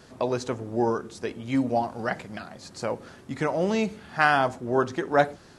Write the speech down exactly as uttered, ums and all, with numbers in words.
a list of words that you want recognized. So you can only have words get recognized